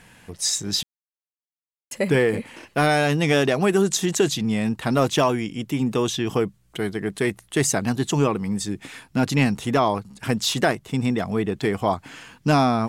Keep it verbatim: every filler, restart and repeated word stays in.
持续。对，呃，那个两位都是其实这几年谈到教育，一定都是会对这个最最闪亮、最重要的名字。那今天很提到，很期待听听两位的对话。那